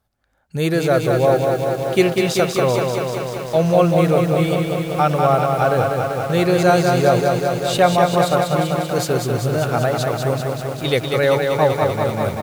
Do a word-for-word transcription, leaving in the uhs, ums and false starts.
नैरोजा द' आव कीर्ति चक्र, अमल नीरदनि अनवार आरो नैरोजा जि आव श्यामा प्रसादनि गोसो दुंहोनो हानाय सावथुन इलेक्ट्रायाव फाव खालामदोंमोन।